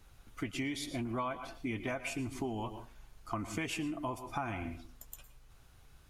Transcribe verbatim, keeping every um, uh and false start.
produce and write the adaptation for Confession of Pain.